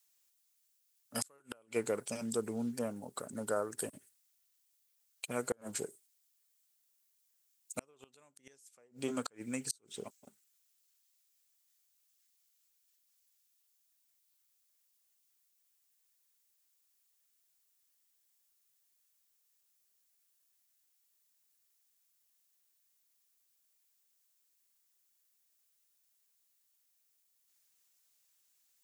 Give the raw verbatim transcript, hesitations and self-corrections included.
Effort डाल के करते हैं तो ढूंढते हैं मौका, निकालते हैं, क्या करें फिर। मैं तो सोच रहा हूँ पी एस फाइव भी मैं खरीदने की सोच रहा हूँ।